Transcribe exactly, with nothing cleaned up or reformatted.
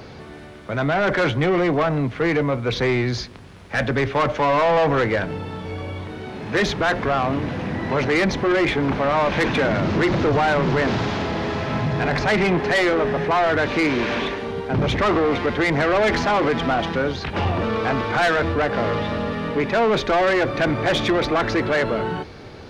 When America's newly won freedom of the seas had to be fought for all over again. This background was the inspiration for our picture, Reap the Wild Wind, an exciting tale of the Florida Keys and the struggles between heroic salvage masters and pirate wreckers. We tell the story of tempestuous Loxy Claiborne,